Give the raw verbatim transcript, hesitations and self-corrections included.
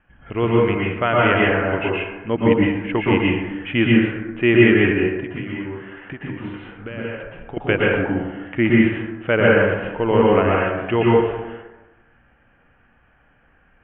Rozumini, Fábiánokos, Nobili, Sogi, Siz, cé vé vé dé, Tipius, Titus, Bert, Kopescu, Krisz, Ferenc, Colorline, Jobb,